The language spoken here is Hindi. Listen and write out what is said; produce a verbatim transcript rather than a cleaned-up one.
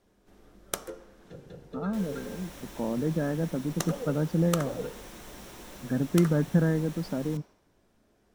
हाँ मेरे भाई, तो कॉलेज आएगा तभी तो कुछ पता चलेगा। घर पे ही बैठे रहेगा तो सारी